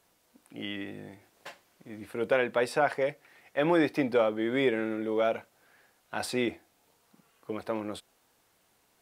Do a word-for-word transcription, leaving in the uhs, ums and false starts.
y, y disfrutar el paisaje. Es muy distinto a vivir en un lugar así como estamos nosotros.